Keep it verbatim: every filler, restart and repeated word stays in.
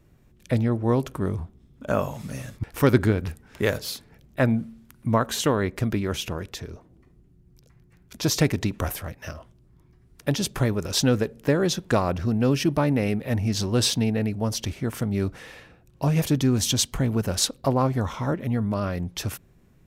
And your world grew. Oh, man. For the good. Yes. And Mark's story can be your story too. Just take a deep breath right now. And just pray with us. Know that there is a God who knows you by name, and he's listening, and he wants to hear from you. All you have to do is just pray with us. Allow your heart and your mind to